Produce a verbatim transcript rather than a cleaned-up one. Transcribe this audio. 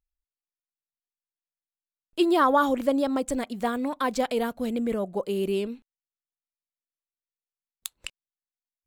Inya wahorithania maita na ithano anja irakuhe ni mirongo iri.